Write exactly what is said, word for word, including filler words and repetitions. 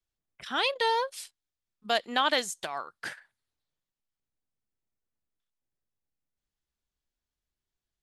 Kind of, but not as dark.